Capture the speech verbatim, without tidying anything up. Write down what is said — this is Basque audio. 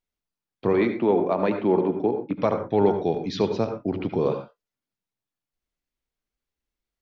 Proiektu hau amaitu orduko ipar poloko izotza urtuko da.